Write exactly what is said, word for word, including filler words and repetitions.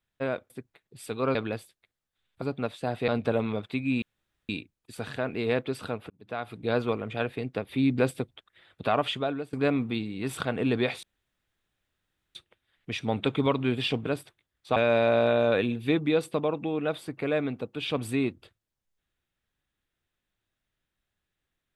بلاستيك، السيجاره بلاستيك ذات نفسها فيها. انت لما بتيجي تسخن إيه، هي بتسخن في البتاع في الجهاز ولا مش عارف إيه، انت في بلاستيك ما تعرفش بقى البلاستيك ده لما بيسخن ايه اللي بيحصل. مش منطقي برضو تشرب بلاستيك، صح؟ آه الفيب يا اسطى برضو نفس الكلام، انت بتشرب زيت.